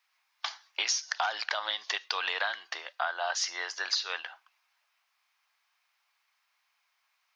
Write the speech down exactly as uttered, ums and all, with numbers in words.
Es altamente tolerante a la acidez del suelo.